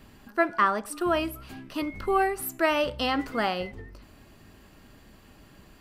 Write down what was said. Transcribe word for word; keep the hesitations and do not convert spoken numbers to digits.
From Alex Toys, can pour, spray, and play.